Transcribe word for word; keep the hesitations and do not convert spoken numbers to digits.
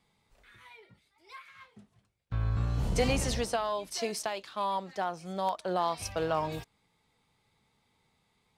Denise's resolve to stay calm does not last for long.